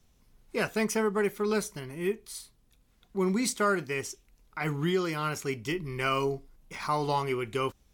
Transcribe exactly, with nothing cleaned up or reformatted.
Yeah, thanks everybody for listening. It's when we started this, I really honestly didn't know how long it would go.